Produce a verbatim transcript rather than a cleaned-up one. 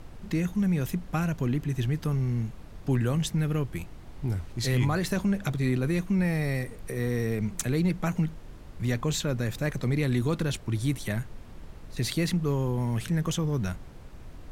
ότι έχουν μειωθεί πάρα πολύ οι πληθυσμοί των πουλιών στην Ευρώπη. Ναι, ε, μάλιστα έχουν, δηλαδή έχουν, ε, ε, λέει υπάρχουν διακόσια σαράντα επτά εκατομμύρια λιγότερα σπουργίτια σε σχέση με το χίλια εννιακόσια ογδόντα.